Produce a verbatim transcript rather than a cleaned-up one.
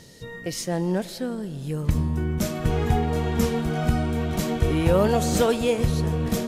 Esa no soy yo. Yo no soy esa